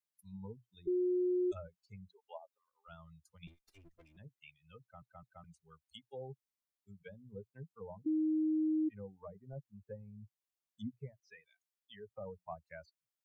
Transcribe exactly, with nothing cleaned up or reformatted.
mostly uh, came to a blossom around twenty eighteen, twenty nineteen, and those con- con- cons were people who've been listeners for a long time, you know, writing us and saying, you can't say that. Your Star Wars podcast